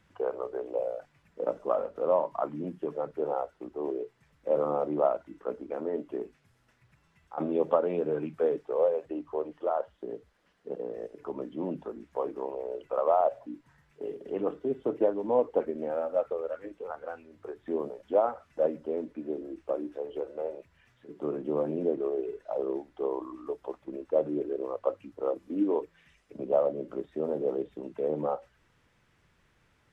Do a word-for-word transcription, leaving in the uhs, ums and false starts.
all'interno del, della squadra, però all'inizio campionato dove erano arrivati praticamente, a mio parere, ripeto, eh, dei fuoriclasse eh, come Giuntoli, poi come Sbravati, eh, e lo stesso Thiago Motta, che mi aveva dato veramente una grande impressione già dai tempi del Paris Saint-Germain, settore giovanile, dove avevo avuto l'opportunità di vedere una partita dal vivo e mi dava l'impressione di avesse un tema